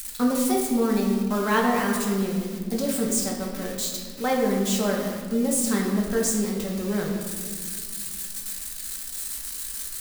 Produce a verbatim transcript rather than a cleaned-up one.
On the fifth morning, or rather afternoon, a different step approached, lighter and shorter, and this time the person entered the room.